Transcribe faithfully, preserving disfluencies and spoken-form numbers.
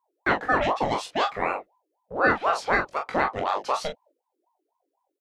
According to the speaker, what has helped the company to sit?